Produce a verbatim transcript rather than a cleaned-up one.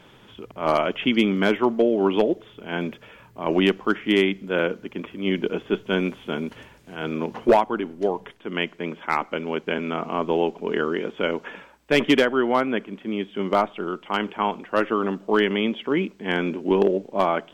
uh, achieving measurable results, and uh, we appreciate the, the continued assistance and and cooperative work to make things happen within uh, the local area. So thank you to everyone that continues to invest their time, talent, and treasure in Emporia Main Street, and we'll uh,